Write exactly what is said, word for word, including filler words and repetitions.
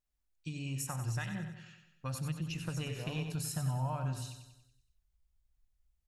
e sound designer. Gosto muito de fazer Legal. efeitos sonoros,